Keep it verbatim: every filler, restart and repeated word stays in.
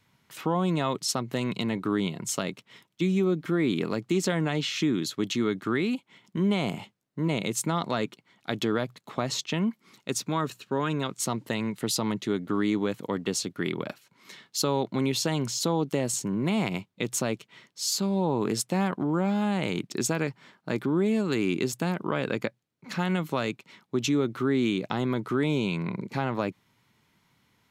throwing out something in agreeance, like, do you agree? Like, these are nice shoes. Would you agree? Nah, nah. It's not like a direct question. It's more of throwing out something for someone to agree with or disagree with. So when you're saying so desu ne, it's like, so, is that right? Is that a, like, really? Is that right? Like, a kind of like, would you agree? I'm agreeing. Kind of like,